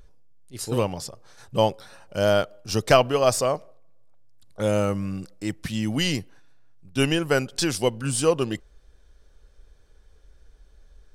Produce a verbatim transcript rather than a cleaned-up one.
Il faut. C'est vraiment ça. Donc, euh, je carbure à ça. Euh, et puis, oui, deux mille vingt, tu sais, je vois plusieurs de mes